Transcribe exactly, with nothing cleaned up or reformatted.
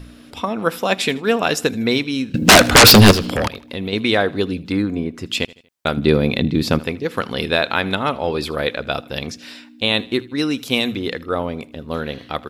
upon reflection, realize that maybe that person has a point, and maybe I really do need to change what I'm doing and do something differently, that I'm not always right about things. And it really can be a growing and learning opportunity.